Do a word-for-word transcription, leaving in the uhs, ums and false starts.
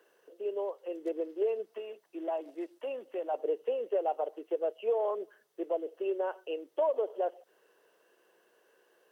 sino independiente, y la existencia, la presencia, la participación de Palestina en todas las